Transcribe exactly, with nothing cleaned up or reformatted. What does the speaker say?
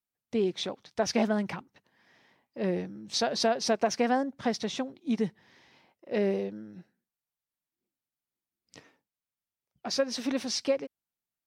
Det er ikke sjovt. Der skal have været en kamp. Øhm, så, så, så der skal have været en præstation i det. Øhm, og så er det selvfølgelig forskelligt.